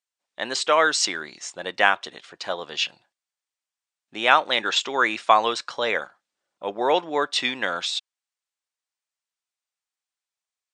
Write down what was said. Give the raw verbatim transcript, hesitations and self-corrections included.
and the Starz series that adapted it for television. The Outlander story follows Claire, a World War Two nurse